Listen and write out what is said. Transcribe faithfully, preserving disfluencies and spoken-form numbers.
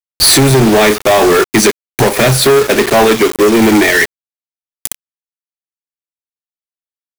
Susan Weiss Bauer is a professor at the College of William and Mary.